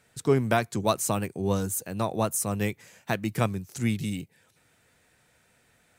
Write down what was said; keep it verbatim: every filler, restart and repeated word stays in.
It's going back to what Sonic was and not what Sonic had become in three D.